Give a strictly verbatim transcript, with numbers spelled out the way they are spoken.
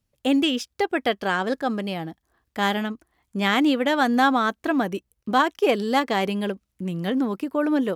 എൻറെ ഇഷ്ടപ്പെട്ട ട്രാവൽ കമ്പനിയാണ്, കാരണം ഞാൻ ഇവിടെ വന്നാ മാത്രം മതി, ബാക്കി എല്ലാ കാര്യങ്ങളും നിങ്ങൾ നോക്കിക്കോളുമല്ലോ.